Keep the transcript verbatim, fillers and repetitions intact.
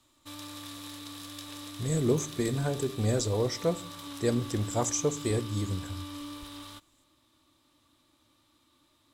Mehr Luft beinhaltet mehr Sauerstoff, der mit dem Kraftstoff reagieren kann.